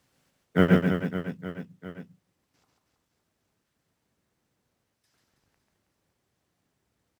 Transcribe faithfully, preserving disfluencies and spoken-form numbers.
Ouais, ouais, ouais, ouais, ouais, ouais, ouais.